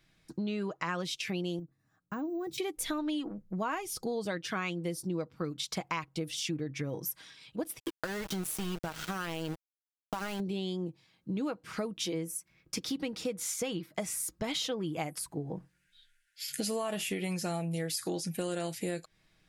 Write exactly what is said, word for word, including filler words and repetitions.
new ALICE training, I want you to tell me why schools are trying this new approach to active shooter drills. What's the urgency behind finding new approaches to keeping kids safe, especially at school? There's a lot of shootings um, near schools in Philadelphia.